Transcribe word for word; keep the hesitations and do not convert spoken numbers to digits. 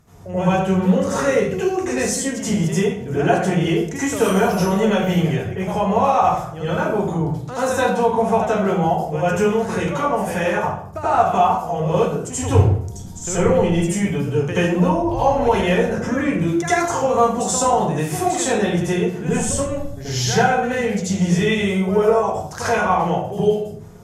On va te montrer toutes les subtilités de l'atelier Customer Journey Mapping. Et crois-moi, il y en a beaucoup. Installe-toi confortablement, on va te montrer comment faire pas à pas en mode tuto. Selon une étude de Pendo, en moyenne, plus de quatre-vingts pour cent des fonctionnalités ne sont jamais utilisées ou alors très rarement. Bon,